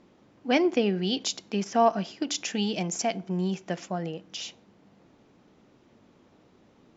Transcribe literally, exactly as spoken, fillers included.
When they reached, they saw a huge tree and sat beneath the foliage.